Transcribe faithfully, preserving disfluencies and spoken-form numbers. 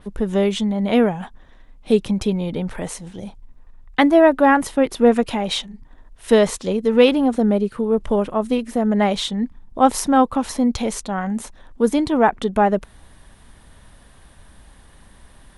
perversion and error," he continued impressively, "and there are grounds for its revocation. Firstly, the reading of the medical report of the examination of Smelkoff's intestines was interrupted by the